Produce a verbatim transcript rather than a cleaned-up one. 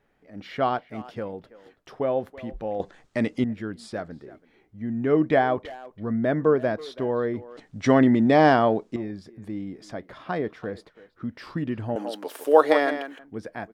and shot and killed twelve people and injured seventy. You no doubt remember that story. Joining me now is the psychiatrist who treated Holmes beforehand, was at